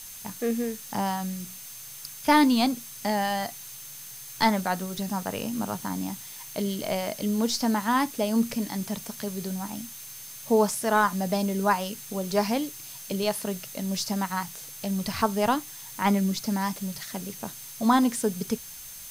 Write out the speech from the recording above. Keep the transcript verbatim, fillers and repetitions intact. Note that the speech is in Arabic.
ثانيا أنا بعد وجهة نظري مرة ثانية المجتمعات لا يمكن أن ترتقي بدون وعي. هو الصراع ما بين الوعي والجهل اللي يفرق المجتمعات المتحضرة عن المجتمعات المتخلفة. وما نقصد بتك